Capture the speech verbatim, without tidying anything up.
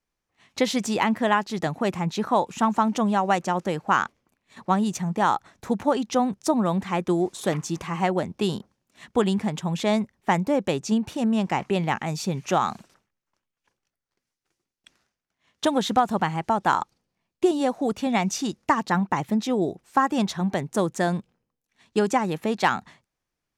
这是继安克拉治等会谈之后，双方重要外交对话。王毅强调，突破一中纵容台独，损及台海稳定。布林肯重申反对北京片面改变两岸现状。中国时报头版还报道，电业户天然气大涨百分之五，发电成本骤增，油价也飞涨。